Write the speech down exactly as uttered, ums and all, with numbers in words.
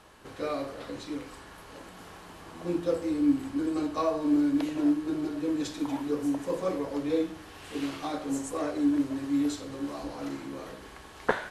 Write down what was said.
أخي سير كنت فيهم ممن قاوم ممن ممن لم يستجب له ففر عدي بن حاتم الطائي من النبي صلى الله عليه وآله